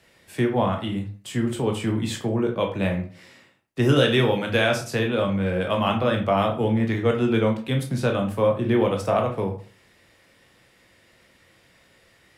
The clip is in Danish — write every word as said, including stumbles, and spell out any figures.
februar i tyve toogtyve i skoleoplæring. Det hedder elever, men der er så tale om, øh, om andre end bare unge. Det kan godt lyde lidt ungt. Gennemsnitsalderen for elever, der starter på